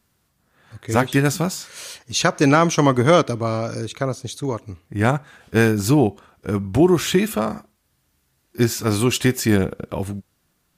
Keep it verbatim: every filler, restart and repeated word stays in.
Okay, Sagt ich, dir das was? Ich habe den Namen schon mal gehört, aber ich kann das nicht zuordnen. Ja, äh, so, äh, Bodo Schäfer ist, also so steht's hier auf